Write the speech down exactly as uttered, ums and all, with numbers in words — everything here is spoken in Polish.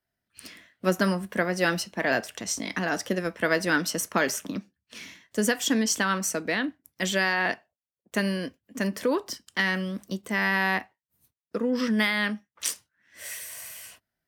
Bo z domu wyprowadziłam się parę lat wcześniej, ale od kiedy wyprowadziłam się z Polski, to zawsze myślałam sobie, że ten, ten trud em, i te różne